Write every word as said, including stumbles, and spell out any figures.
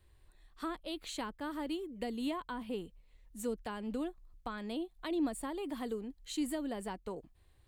हा एक शाकाहारी दलिया आहे जो तांदूळ, पाने आणि मसाले घालून शिजवला जातो.